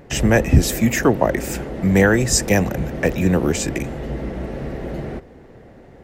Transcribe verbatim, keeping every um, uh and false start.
He met his future wife, Mary Scanlon, at university.